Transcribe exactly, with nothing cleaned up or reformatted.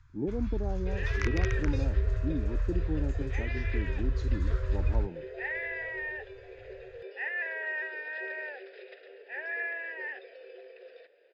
నిరంతరాయ నిరాక్రమణ ఈ ఒత్తిడి పోరాటం సాగించే యోధుడి స్వభావము.